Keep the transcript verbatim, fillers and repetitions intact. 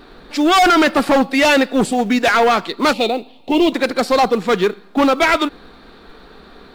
chuona metofautiane kuhusu bid'a wake. Mathalan, kunuti katika salatu al-fajr, kuna baadhi